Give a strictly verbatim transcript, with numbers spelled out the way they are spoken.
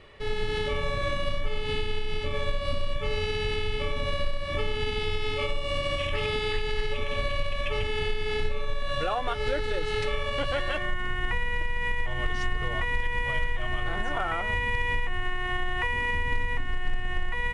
Blau macht glücklich. Aber das Schule war.